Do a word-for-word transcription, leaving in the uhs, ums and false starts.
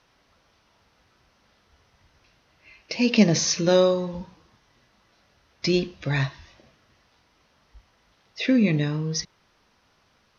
Take in a slow, deep breath through your nose